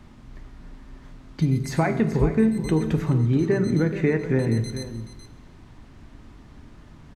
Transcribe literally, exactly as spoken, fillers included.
Die zweite Brücke durfte von jedem überquert werden.